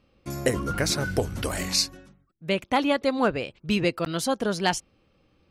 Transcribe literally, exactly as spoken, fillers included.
Eurocasa punto es. Bectalia te mueve. Vive con nosotros las